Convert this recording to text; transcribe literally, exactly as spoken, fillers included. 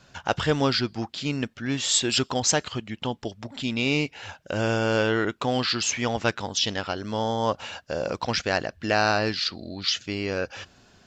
Après, moi, je bouquine plus, je consacre du temps pour bouquiner euh, quand je suis en vacances, généralement, euh, quand je vais à la plage ou je vais euh,